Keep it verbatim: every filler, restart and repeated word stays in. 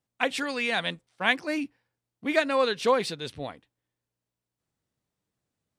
I truly am. And frankly, we got no other choice at this point.